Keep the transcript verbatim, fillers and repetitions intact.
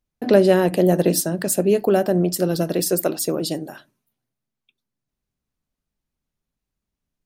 teclejar aquella adreça que s'havia colat enmig de les adreces de la seua agenda.